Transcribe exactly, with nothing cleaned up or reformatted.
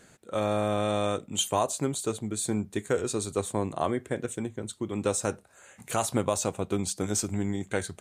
äh, ein Schwarz nimmst, das ein bisschen dicker ist, also das von Army Painter finde ich ganz gut und das halt krass mit Wasser verdunst, dann ist es nämlich nicht gleich so